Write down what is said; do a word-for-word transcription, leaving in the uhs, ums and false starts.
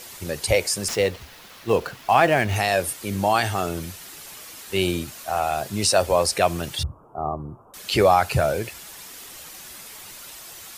him a text and said, look, I don't have in my home the uh, New South Wales government um, Q R code.